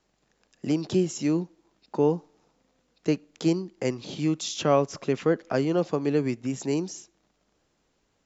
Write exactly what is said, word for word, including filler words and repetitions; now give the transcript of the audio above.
Lim Kay Siu Ko Teck Kin and Hugh Charles Clifford are you not familiar with these names